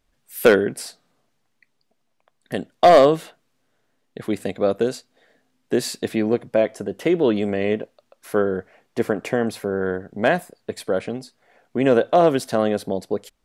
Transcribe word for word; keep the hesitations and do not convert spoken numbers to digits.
thirds. And of, if we think about this, this, if you look back to the table you made for different terms for math expressions, we know that of is telling us multiplication.